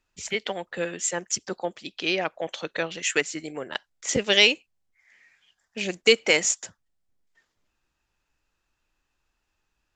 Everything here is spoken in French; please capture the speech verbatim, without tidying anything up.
C'est donc euh, c'est un petit peu compliqué. À contre-cœur, j'ai choisi limonade. C'est vrai, je déteste.